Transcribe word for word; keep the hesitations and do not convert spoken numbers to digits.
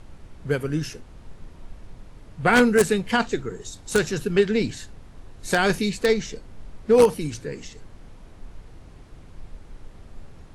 revolution. Boundaries and categories such as the Middle East, Southeast Asia, Northeast Asia,